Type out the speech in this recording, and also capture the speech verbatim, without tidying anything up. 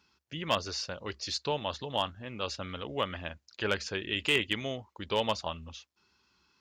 Viimasesse otsis Toomas Luman enda asemele uue mehe, kelleks sai ei keegi muu kui Toomas Annus.